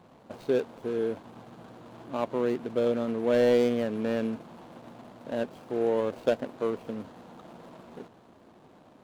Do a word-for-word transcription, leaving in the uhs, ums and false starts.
That's it to operate the boat underway, and then that's for second person